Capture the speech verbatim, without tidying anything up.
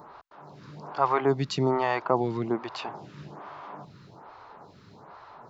А вы любите меня и кого вы любите?